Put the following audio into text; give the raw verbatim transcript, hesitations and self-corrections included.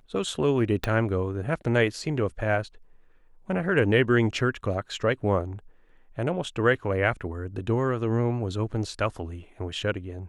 So slowly did time go that half the night seemed to have passed, when I heard a neighboring church clock strike one, and almost directly afterward the door of the room was opened stealthily and was shut again.